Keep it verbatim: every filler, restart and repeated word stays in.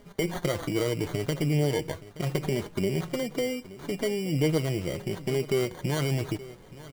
extra asigurare de sănătate din Europa. Asta ce ne spune? Ne spune că suntem dezorganizați, ne spune că nu avem un sistem